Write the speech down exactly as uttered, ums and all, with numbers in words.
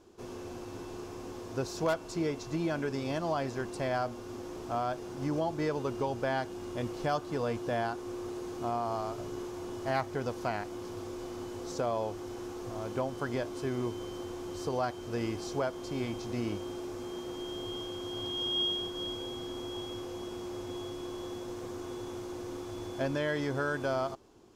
the swept T H D under the Analyzer tab, uh, you won't be able to go back and calculate that uh, after the fact. So uh, don't forget to select the swept T H D. And there you heard uh,